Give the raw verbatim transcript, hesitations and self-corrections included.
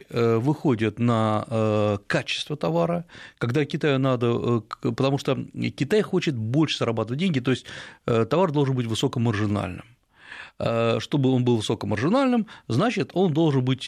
выходит на качество товара, когда Китаю надо, потому что Китай хочет больше зарабатывать деньги, то есть товар должен быть высокомаржинальным. Чтобы он был высокомаржинальным, значит, он должен быть